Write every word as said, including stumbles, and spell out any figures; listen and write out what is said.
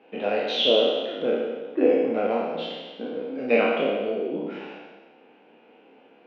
candidates uh, that, that when they last, uh, and then after a war,